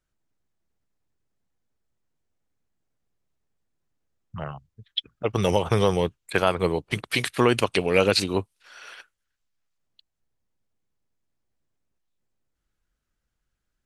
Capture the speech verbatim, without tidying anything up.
아, 팔 분 넘어가는 건 뭐, 제가 아는 건 뭐, 핑크, 핑크 플로이드밖에 몰라가지고.